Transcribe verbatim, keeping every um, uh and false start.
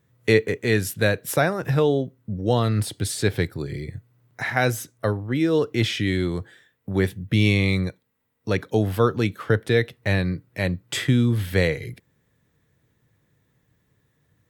is that Silent Hill one specifically has a real issue with being like overtly cryptic and and too vague.